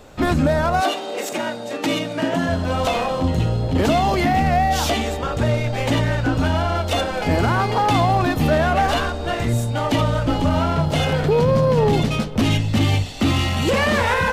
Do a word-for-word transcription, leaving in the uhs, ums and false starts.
Mellow. It's got to be mellow. And oh yeah, she's my baby and I love her. And I'm the only fella. And I place no one above her. Ooh. Yeah.